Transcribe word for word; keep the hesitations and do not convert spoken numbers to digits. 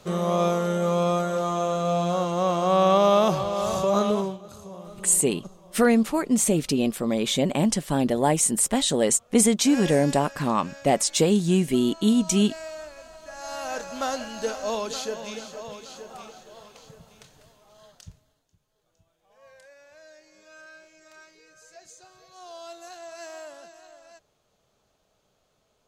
C. For important safety information and to find a licensed specialist, visit Juvederm dot com. That's J U V E D.